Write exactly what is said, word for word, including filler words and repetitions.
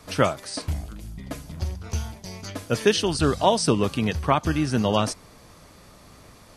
trucks. Officials are also looking at properties in the Los